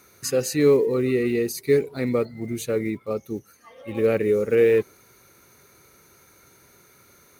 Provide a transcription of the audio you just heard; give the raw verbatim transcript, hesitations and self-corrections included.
Mobilizazio horiei esker, hainbat buruzagi batu hilgarri horretaz gain, beste hainbat pertsona atxilotu dituzte.